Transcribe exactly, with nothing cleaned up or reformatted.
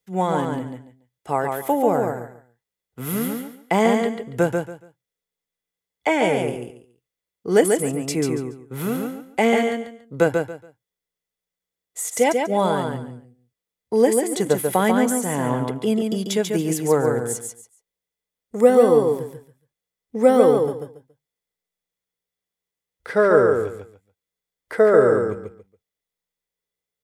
one. Part four. V and B. A. Listening to V and B. Step one. Listen to the final sound in each of these words. Robe, robe. Curve, curb.